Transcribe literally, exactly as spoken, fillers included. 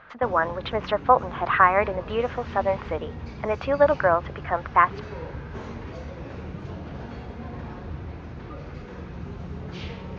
to the one which Mister Fulton had hired in the beautiful southern city, and the two little girls had become fast